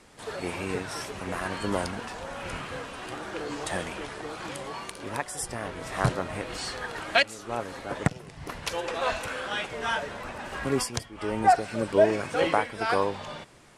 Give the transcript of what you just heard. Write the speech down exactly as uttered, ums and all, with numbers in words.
Here he is, the man of the moment. Tony. He likes to stand, his hands on hips. And he's worried about the ball. What he seems to be doing is getting the ball at the back of the goal.